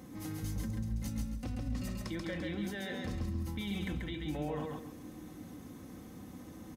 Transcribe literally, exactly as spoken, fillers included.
You can use a pin to click more.